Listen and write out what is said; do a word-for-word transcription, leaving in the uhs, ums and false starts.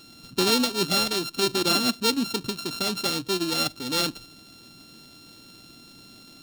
The rain that we had has tapered off. Maybe some peaks of sunshine through the afternoon.